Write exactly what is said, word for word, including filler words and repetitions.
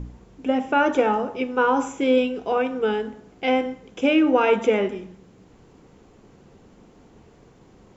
Blephagel Emulsying Ointment and K Y Jelly